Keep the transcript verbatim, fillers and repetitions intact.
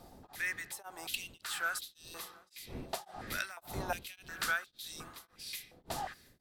Baby, tell me, can you trust it? Well, I feel like I did right things.